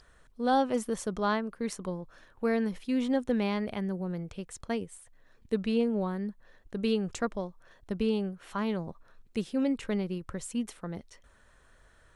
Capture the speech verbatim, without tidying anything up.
Love is the sublime crucible wherein the fusion of the man and the woman takes place. The being one, the being triple, the being final, the human trinity proceeds from it.